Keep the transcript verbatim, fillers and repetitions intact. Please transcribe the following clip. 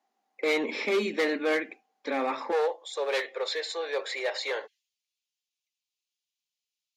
En Heidelberg trabajó sobre el proceso de oxidación.